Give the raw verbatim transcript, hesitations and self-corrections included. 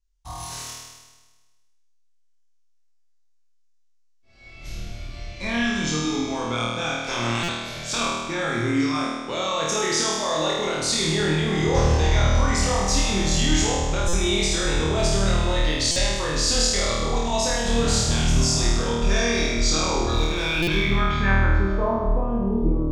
And there's a little more about that coming up. So, Gary, who do you like? Well, I tell you so far, I like what I'm seeing here in New York. They got a pretty strong team as usual. That's in the Eastern, and the Western I'm liking San Francisco. But with Los Angeles, that's the sleeper. Okay, so we're looking at a New York, San Francisco.